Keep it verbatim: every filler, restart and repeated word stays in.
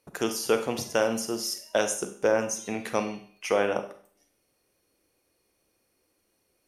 circumstances as the band's income dried up.